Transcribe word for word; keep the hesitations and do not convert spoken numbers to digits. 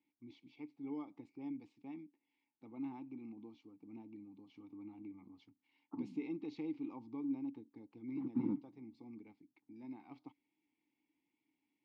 مش مش حتة اللي هو كسلان بس، فاهم؟ طب انا هأجل الموضوع شوية، طب انا هأجل الموضوع شوية، طب انا هأجل الموضوع شوية. بس انت شايف الافضل ان انا ك- ك- كمهنة ليا بتاعت المصمم جرافيك اللي انا افتح